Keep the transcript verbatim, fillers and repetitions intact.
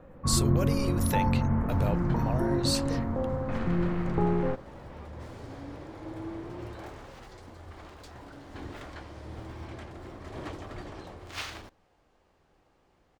So what do you think about Mars?